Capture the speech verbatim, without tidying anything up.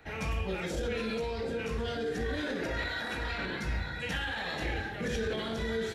with the Shipping Board Democratic Committee. Bishop Andre